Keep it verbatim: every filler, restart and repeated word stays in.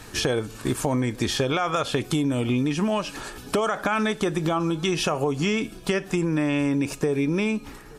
Ξέρετε, η φωνή της Ελλάδας, εκεί είναι ο ελληνισμός. Τώρα κάνε και την κανονική εισαγωγή και την ε, νυχτερινή